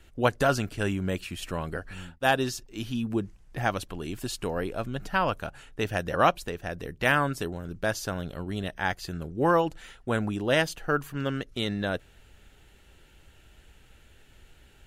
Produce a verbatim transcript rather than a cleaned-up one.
What doesn't kill you makes you stronger. Mm. That is, he would have us believe, the story of Metallica. They've had their ups, they've had their downs. They're one of the best-selling arena acts in the world. When we last heard from them in uh,